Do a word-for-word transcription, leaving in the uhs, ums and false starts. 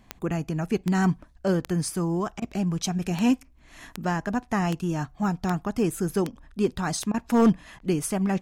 của Đài Tiếng Nói Việt Nam ở tần số ép em một trăm mê ga héc. Và các bác tài thì hoàn toàn có thể sử dụng điện thoại smartphone để xem live